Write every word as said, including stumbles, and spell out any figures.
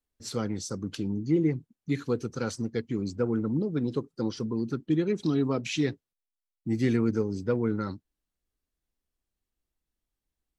с вами события недели. Их в этот раз накопилось довольно много, не только потому, что был этот перерыв, но и вообще неделя выдалась довольно